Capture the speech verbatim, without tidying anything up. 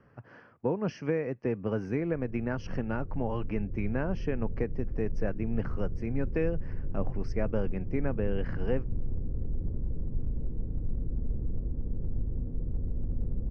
בואו נשווה את ברזיל למדינה שכנה כמו ארגנטינה, שנוקטת צעדים נחרצים יותר. האוכלוסייה בארגנטינה בערך רבע